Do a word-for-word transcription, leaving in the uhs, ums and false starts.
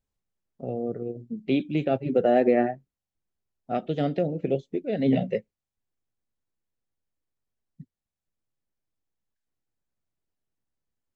और डीपली काफी बताया गया है। आप तो जानते होंगे फिलोसफी को या नहीं जानते?